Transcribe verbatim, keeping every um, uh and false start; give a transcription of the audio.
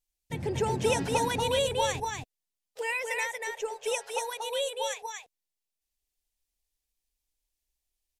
A control vehicle when you need one. Where is an out of control vehicle when you need one?